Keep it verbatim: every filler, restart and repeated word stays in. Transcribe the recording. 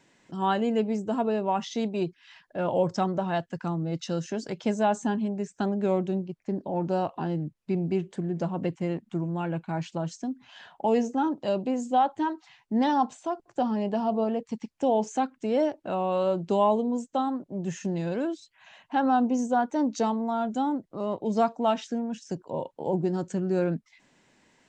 Hâliyle biz daha böyle vahşi bir, eee, ortamda hayatta kalmaya çalışıyoruz. E, keza sen Hindistan'ı gördün, gittin orada, hani, bin bir türlü daha beter durumlarla karşılaştın. O yüzden, eee, biz zaten ne yapsak da, hani, daha böyle tetikte olsak diye, eee, doğalımızdan düşünüyoruz. Hemen biz zaten camlardan, ııı, uzaklaştırmıştık o o gün hatırlıyorum.